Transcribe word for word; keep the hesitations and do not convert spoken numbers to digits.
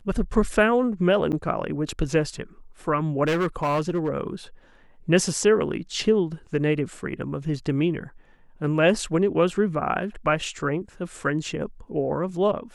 with a profound melancholy which possessed him, from whatever cause it arose, necessarily chilled the native freedom of his demeanor, unless when it was revived by strength of friendship or of love.